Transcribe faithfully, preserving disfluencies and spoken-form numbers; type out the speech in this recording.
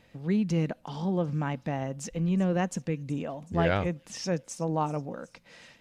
redid all of my beds. And, you know, that's a big deal. Like yeah. it's, it's a lot of work.